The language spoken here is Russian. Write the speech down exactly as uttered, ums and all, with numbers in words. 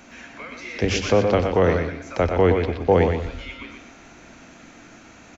ты что такой такой тупой